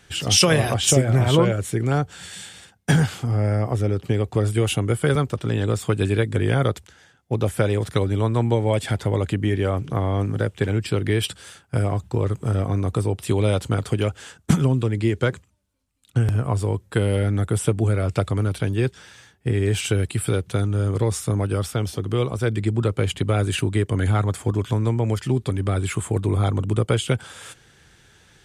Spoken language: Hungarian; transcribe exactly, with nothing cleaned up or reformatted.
A saját, a, a saját, a saját szignál. Azelőtt még akkor ezt gyorsan befejezem, tehát a lényeg az, hogy egy reggeli járat odafelé ott kell adni Londonba, vagy hát ha valaki bírja a reptéren ücsörgést, akkor annak az opció lehet, mert hogy a londoni gépek azoknak összebuherálták a menetrendjét, és kifejezetten rossz a magyar szemszögből. Az eddigi budapesti bázisú gép, amely hármat fordult Londonba, most lutoni bázisú fordul hármat Budapestre,